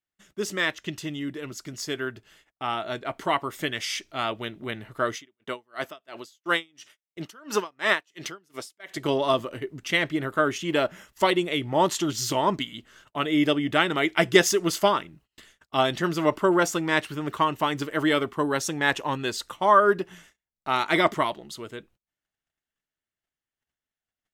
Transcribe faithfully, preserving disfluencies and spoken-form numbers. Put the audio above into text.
this match continued and was considered uh, a, a proper finish uh, when, when Hikaru Shida went over. I thought that was strange. In terms of a match, in terms of a spectacle of champion Hikaru Shida fighting a monster zombie on A E W Dynamite, I guess it was fine. Uh, in terms of a pro wrestling match within the confines of every other pro wrestling match on this card, uh, I got problems with it.